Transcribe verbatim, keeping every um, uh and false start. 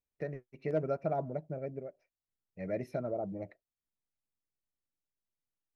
تاني كده بدات العب ملاكمه لغايه دلوقتي، يعني بقالي سنه بلعب ملاكمه.